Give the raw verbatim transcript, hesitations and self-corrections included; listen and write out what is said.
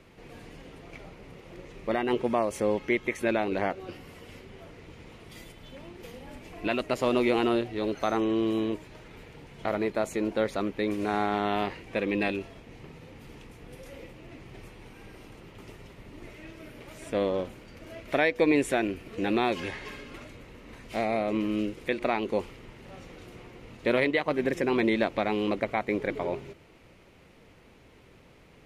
Wala nang kubaw, so P-Tix na lang lahat. Lalot na sunog yung ano, yung parang Araneta Center something na terminal. So try ko minsan na mag um, filtran ko. Pero hindi ako didiretso ng Manila, parang magka-cutting trip ako.